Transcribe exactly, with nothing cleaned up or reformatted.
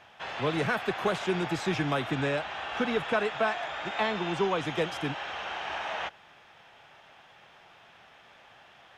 Well, you have to question the decision-making there. Could he have cut it back? The angle was always against him.